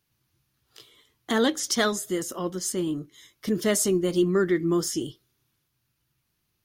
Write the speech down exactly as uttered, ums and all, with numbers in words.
Alex tells this all the same, confessing that he murdered Mosi.